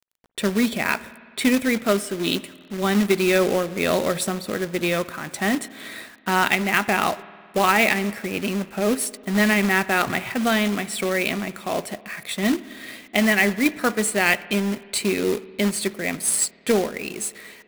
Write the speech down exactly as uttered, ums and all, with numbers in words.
To recap, two to three posts a week, one video or reel or some sort of video content. Uh, I map out why I'm creating the post, and then I map out my headline, my story, and my call to action. And then I repurpose that into Instagram stories.